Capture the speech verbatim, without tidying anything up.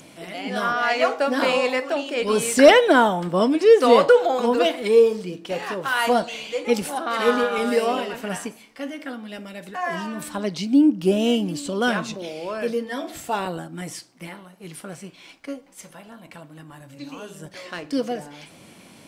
É, não, ah, eu também, não, ele é tão querido. Você não, vamos dizer. Todo mundo. Como é ele, que é seu Ai, fã. Ele, ele, ah, ele, ele olha e fala assim, cadê aquela mulher maravilhosa? Ah, ele não fala de ninguém, Solange. Amor. Ele não fala, mas dela, ele fala assim, você vai lá naquela mulher maravilhosa? Ai, tu vai assim,